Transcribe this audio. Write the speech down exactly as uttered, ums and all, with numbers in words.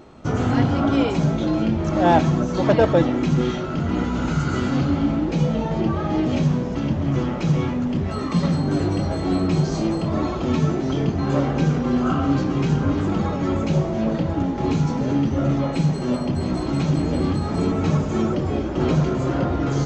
Acho que... É, boca tampante.